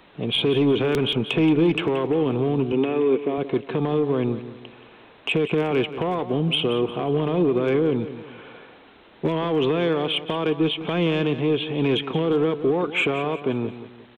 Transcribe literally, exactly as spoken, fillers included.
and said he was having some T V trouble and wanted to know if I could come over and check out his problem. So I went over there, and while I was there, I spotted this fan in his in his cluttered up workshop, and